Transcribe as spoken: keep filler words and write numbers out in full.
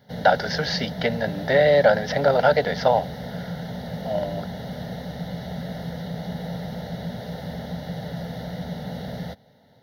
나도 쓸 수 있겠는데 라는 생각을 하게 돼서 어,